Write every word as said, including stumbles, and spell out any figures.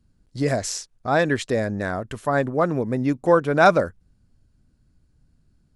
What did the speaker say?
Yes, I understand now. To find one woman, you court another.